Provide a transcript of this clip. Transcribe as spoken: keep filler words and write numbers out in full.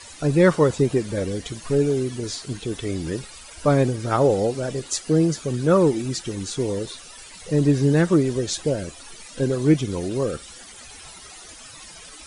I therefore think it better to prelude this entertainment by an avowal that it springs from no Eastern source, and is in every respect an original work.